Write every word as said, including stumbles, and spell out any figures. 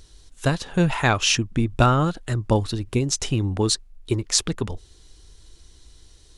That her house should be barred and bolted against him was inexplicable.